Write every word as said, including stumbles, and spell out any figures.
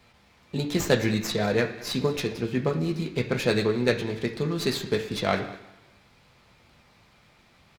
L'inchiesta giudiziaria si concentra sui banditi e procede con indagini frettolose e superficiali.